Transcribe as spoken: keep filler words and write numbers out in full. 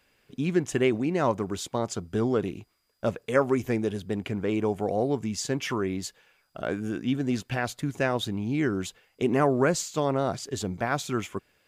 Even today, we now have the responsibility of everything that has been conveyed over all of these centuries, uh, even these past two thousand years. It now rests on us as ambassadors for